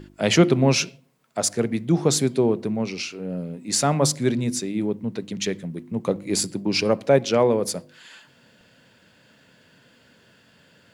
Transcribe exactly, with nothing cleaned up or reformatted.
А еще ты можешь оскорбить Духа Святого, ты можешь э, и сам оскверниться, и вот ну, таким человеком быть. Ну, как если ты будешь роптать, жаловаться.